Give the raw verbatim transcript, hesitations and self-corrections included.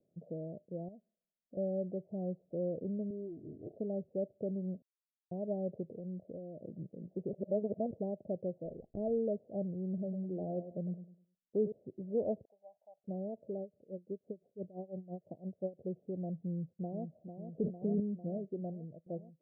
Ja, äh, das heißt, äh, in einem vielleicht Selbstständigen arbeitet und äh, sich ganz klagt hat, dass er alles an ihm hängen bleibt und ich so oft gesagt habe, naja, vielleicht äh, geht es jetzt hier darum, mal verantwortlich jemanden nachzuziehen, ne, jemandem etwas